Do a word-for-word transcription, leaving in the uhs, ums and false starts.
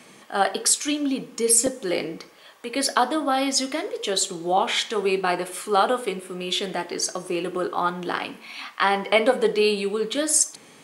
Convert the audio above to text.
uh, extremely disciplined, because otherwise you can be just washed away by the flood of information that is available online, and end of the day you will just